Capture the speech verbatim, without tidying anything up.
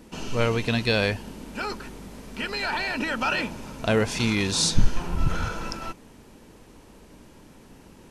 Where are we gonna go? Duke, give me a hand here, buddy. I refuse.